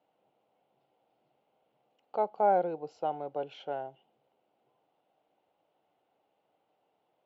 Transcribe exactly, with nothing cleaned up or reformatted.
какая рыба самая большая